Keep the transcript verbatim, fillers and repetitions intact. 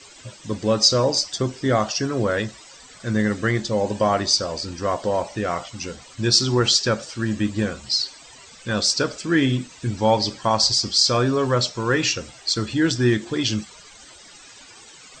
the blood cells took the oxygen away, and they're going to bring it to all the body cells and drop off the oxygen. This is where step three begins. Now, step three involves a process of cellular respiration. So here's the equation.